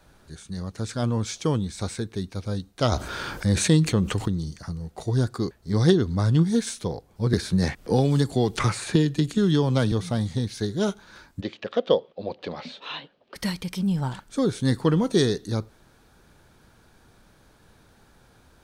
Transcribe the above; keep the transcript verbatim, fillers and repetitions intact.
ですね、私があの市長にさせていただいた、えー、選挙の特にあの公約、いわゆるマニフェストをですね、おおむねこう達成できるような予算編成ができたかと思ってます。はい、具体的にはそうですね、これまでやって